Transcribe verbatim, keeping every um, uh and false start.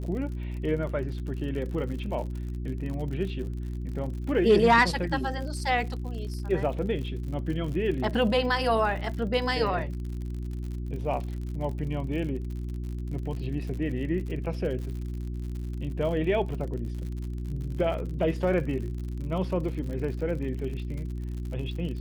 cura, ele não faz isso porque ele é puramente mal, ele tem um objetivo. Então, por aí... E ele acha consegue... que tá fazendo certo com isso, né? Exatamente. Na opinião dele... É pro bem maior, é pro bem maior. É... Exato. Na opinião dele, no ponto de vista dele, ele, ele tá certo. Então, ele é o protagonista da, da história dele. Não só do filme, mas da história dele. Então, a gente tem, a gente tem isso.